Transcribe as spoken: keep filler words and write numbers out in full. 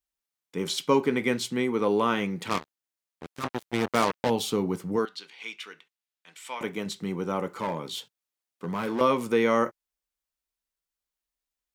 They have spoken against me with a lying tongue, and compassed me about also with words of hatred, and fought against me without a cause. For my love they are